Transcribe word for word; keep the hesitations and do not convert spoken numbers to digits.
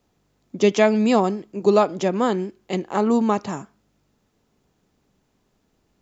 Jajangmyeon Gulab Jamun and Alu Matar